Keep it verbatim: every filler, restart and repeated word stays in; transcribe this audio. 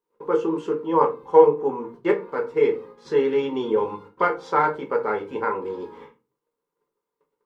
ประชุมสุดยอดของกลุ่มเจ็ดประเทศเสรีนิยมประชาธิปไตยที่ห่างนี้